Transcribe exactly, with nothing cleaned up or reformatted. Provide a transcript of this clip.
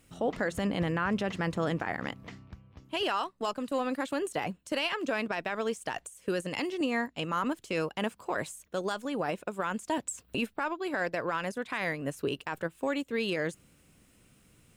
whole person in a non-judgmental environment. Hey y'all, welcome to Woman Crush Wednesday. Today I'm joined by Beverly Stutz, who is an engineer, a mom of two, and of course, the lovely wife of Ron Stutz. You've probably heard that Ron is retiring this week after forty-three years.